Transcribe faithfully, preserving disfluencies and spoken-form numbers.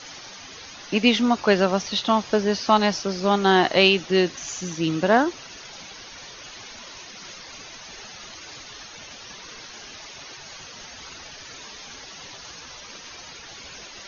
E diz-me uma coisa, vocês estão a fazer só nessa zona aí de, de Sesimbra?